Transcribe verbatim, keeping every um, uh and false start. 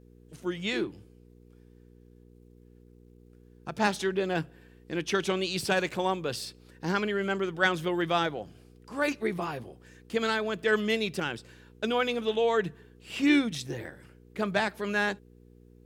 for you. I pastored in a in a church on the east side of Columbus. And how many remember the Brownsville revival? Great revival. Kim and I went there many times. Anointing of the Lord, huge there. Come back from that.